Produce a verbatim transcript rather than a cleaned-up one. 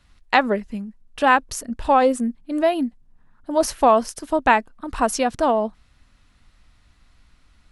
Everything, traps and poison, in vain, and was forced to fall back on Passy after all.